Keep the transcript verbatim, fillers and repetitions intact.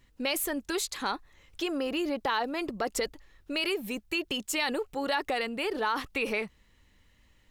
ਮੈਂ ਸੰਤੁਸ਼ਟ ਹਾਂ ਕੀ ਮੇਰੀ ਰਿਟਾਇਰਮੈਂਟ ਬੱਚਤ ਮੇਰੇ ਵਿੱਤੀ ਟੀਚਿਆਂ ਨੂੰ ਪੂਰਾ ਕਰਨ ਦੇ ਰਾਹ 'ਤੇ ਹੈ।